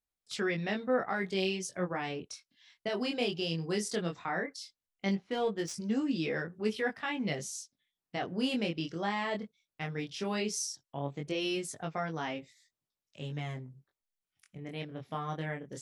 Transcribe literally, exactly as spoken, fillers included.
to remember our days aright, that we may gain wisdom of heart and fill this new year with your kindness, that we may be glad and rejoice all the days of our life. Amen. In the name of the Father, and of the